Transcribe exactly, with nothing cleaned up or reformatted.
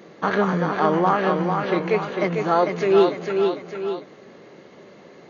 Arm Allah, arm, je kijk en zal twee.